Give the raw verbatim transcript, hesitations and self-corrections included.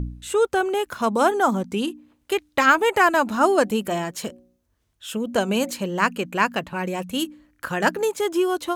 શું તમને ખબર નહોતી કે ટામેટાંના ભાવ વધી ગયા છે? શું તમે છેલ્લા કેટલાક અઠવાડિયાથી ખડક નીચે જીવો છો?